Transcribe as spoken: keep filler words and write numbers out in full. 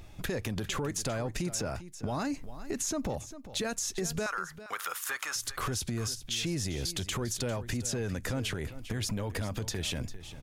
Pick in Detroit-style pizza. Why? It's simple. Jets is better. With the thickest, crispiest, cheesiest Detroit-style pizza in the country, there's no competition.